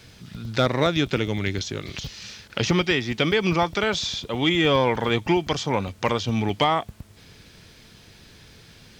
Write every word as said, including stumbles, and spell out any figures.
de radiotelecomunicacions. Això mateix, i també amb nosaltres avui al Radioclub Barcelona per desenvolupar